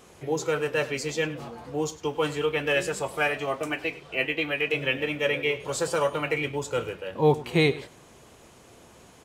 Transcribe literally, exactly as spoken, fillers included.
Boost कर देता है। Precision boost two point zero के अंदर ऐसे सॉफ्टवेयर है जो ऑटोमेटिक एडिटिंग एडिटिंग रेंडरिंग करेंगे, प्रोसेसर ऑटोमेटिकली बूस्ट कर देता है। Okay okay.